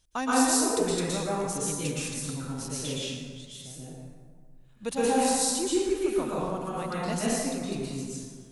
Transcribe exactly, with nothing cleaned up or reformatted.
I'm sorry to interrupt this interesting conversation, she said, but I have stupidly forgotten one of my domestic duties.